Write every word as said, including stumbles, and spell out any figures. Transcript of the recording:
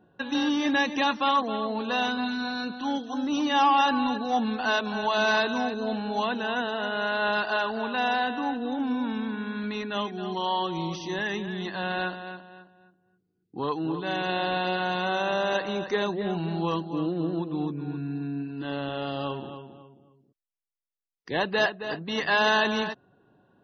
الذين كفروا لن تغني عنهم أموالهم ولا أولادهم من الله شيئا وأولئك هم وقود النار كدأب آل